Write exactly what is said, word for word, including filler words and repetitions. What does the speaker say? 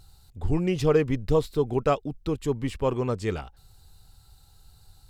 ঘূর্ণিঝড়ে বিধ্বস্ত গোটা উত্তর চব্বিশ পরগনা জেলা